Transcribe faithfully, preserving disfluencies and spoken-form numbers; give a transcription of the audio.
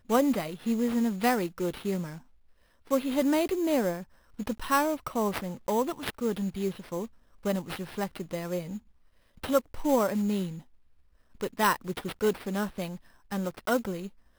One day he was in a very good humour, for he had made a mirror with the power of causing all that was good and beautiful, when it was reflected therein, to look poor and mean, but that which was good for nothing and looked ugly